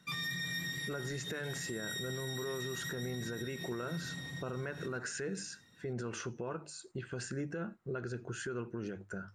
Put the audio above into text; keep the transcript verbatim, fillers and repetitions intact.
L'existència de nombrosos camins agrícoles permet l'accés fins als suports i facilita l'execució del projecte.